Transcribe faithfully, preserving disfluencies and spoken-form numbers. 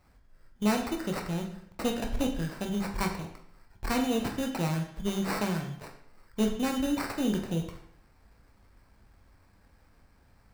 Monte Cristo took a paper from his pocket, upon which were drawn three signs, with numbers to indicate